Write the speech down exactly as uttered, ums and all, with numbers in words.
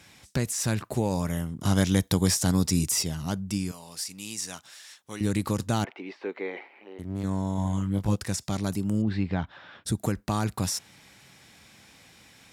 spezza il cuore aver letto questa notizia. Addio Sinisa, voglio ricordarti, visto che il mio, il mio podcast parla di musica, su quel palco